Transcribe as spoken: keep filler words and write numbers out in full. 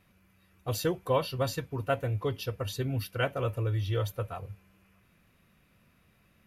El seu cos va ser portat en cotxe per ser mostrat a la televisió estatal.